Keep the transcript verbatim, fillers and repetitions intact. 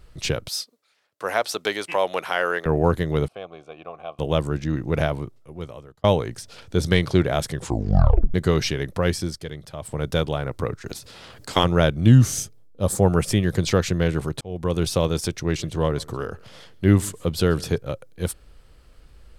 chips. Perhaps the biggest problem when hiring or working with a family is that you don't have the leverage you would have with, with other colleagues. This may include asking for negotiating prices, getting tough when a deadline approaches. Conrad Newf, a former senior construction manager for Toll Brothers, saw this situation throughout his career. Newf observed uh, if